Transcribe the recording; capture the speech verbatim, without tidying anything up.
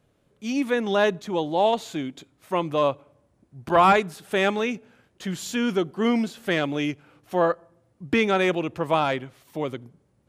even led to a lawsuit from the bride's family to sue the groom's family for being unable to provide for the